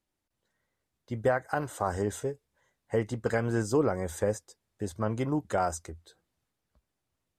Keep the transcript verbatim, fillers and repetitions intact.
Die Berganfahrhilfe hält die Bremse so lange fest, bis man genug Gas gibt.